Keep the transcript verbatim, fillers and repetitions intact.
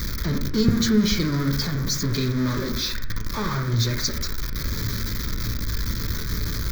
and intuitional attempts to gain knowledge are rejected.